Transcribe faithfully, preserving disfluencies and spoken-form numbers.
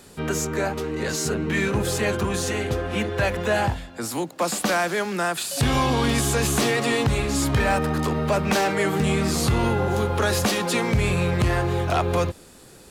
Тоска, я соберу всех друзей, и тогда звук поставим на всю, и соседи не спят, кто под нами внизу. Вы простите меня, а потом